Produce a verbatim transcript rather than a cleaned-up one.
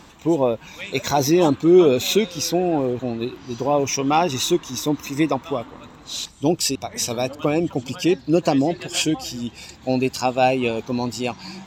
pour euh, écraser un peu euh, ceux qui sont, euh, ont des, des droits au chômage et ceux qui sont privés d'emploi, quoi. Donc c'est, ça va être quand même compliqué, notamment pour ceux qui ont des travails, euh, comment dire,